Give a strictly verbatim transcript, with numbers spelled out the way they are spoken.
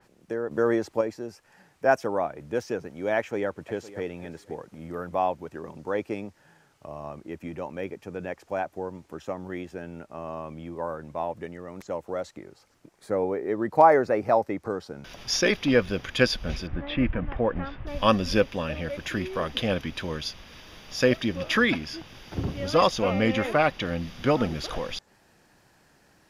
there at various places. That's a ride. This isn't. You actually are participating in the sport. You're involved with your own braking. Um, if you don't make it to the next platform for some reason, um, you are involved in your own self-rescues. So it requires a healthy person. Safety of the participants is the chief importance on the zip line here for Tree Frog Canopy Tours. Safety of the trees was also a major factor in building this course.